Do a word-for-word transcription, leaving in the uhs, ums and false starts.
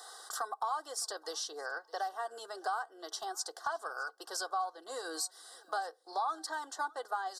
from August of this year that I hadn't even gotten a chance to cover because of all the news, but longtime Trump advisor